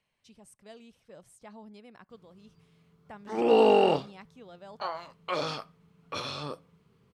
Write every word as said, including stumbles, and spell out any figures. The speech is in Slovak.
a skvelých vzťahoch, neviem ako dlhých, tam žije nejaký level.